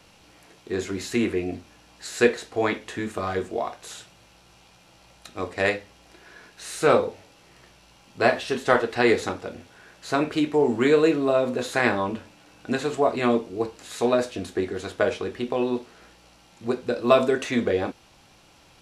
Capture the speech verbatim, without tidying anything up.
is receiving six point two five watts. Okay, so that should start to tell you something. Some people really love the sound, and this is what, you know, with Celestion speakers especially, people with that love their tube amp.